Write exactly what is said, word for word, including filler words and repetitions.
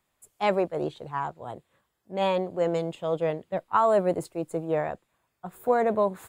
Everybody should have one. Men, women, children, they're all over the streets of Europe. Affordable,